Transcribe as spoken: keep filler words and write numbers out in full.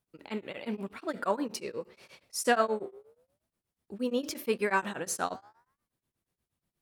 and and we're probably going to. So we need to figure out how to solve